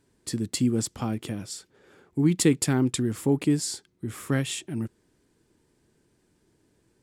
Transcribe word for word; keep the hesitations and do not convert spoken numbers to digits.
to the T-West Podcast, where we take time to refocus, refresh, and re-